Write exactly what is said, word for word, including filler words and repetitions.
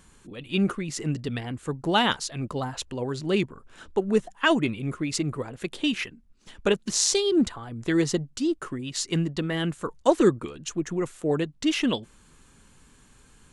an increase in the demand for glass and glassblowers' labor, but without an increase in gratification. But at the same time, there is a decrease in the demand for other goods which would afford additional